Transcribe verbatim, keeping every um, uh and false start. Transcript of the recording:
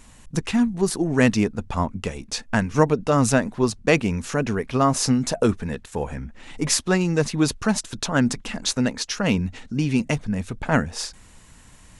The cab was already at the park gate, and Robert Darzac was begging Frederick Larsen to open it for him, explaining that he was pressed for time to catch the next train, leaving Epinay for Paris.